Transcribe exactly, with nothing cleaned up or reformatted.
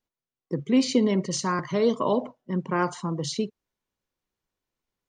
De plysje nimt de saak heech op en praat fan besykting.